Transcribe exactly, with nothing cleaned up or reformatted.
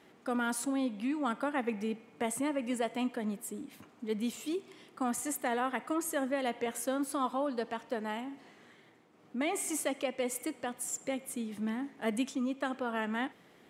comme en soins aigus ou encore avec des patients avec des atteintes cognitives. Le défi consiste alors à conserver à la personne son rôle de partenaire, même si sa capacité de participer activement a décliné temporairement